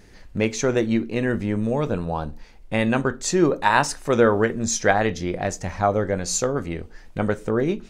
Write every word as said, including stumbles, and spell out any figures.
Make sure that you interview more than one. And number two, ask for their written strategy as to how they're going to serve you. Number three,